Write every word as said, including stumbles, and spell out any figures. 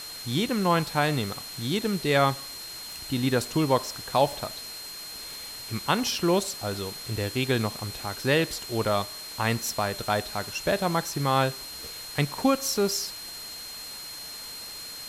jedem neuen Teilnehmer, jedem, der die Leaders Toolbox gekauft hat, im Anschluss, also in der Regel noch am Tag selbst oder ein, zwei, drei Tage später maximal, ein kurzes